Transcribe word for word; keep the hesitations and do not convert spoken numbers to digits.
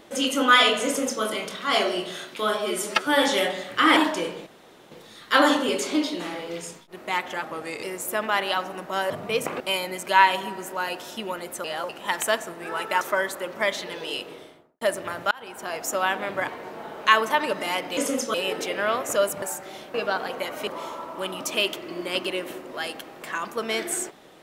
See, till my existence was entirely for his pleasure, I liked it. I like the attention that is. The backdrop of it is somebody I was on the bus, basically, and this guy, he was like, he wanted to like, have sex with me, like that first impression of me because of my body type. So I remember I was having a bad day in general, so it's about like that fit when you take negative like compliments.